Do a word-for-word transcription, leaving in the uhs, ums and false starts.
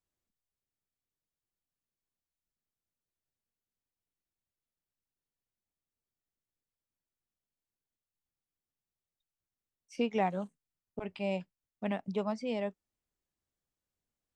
Sí, claro, porque, bueno, yo considero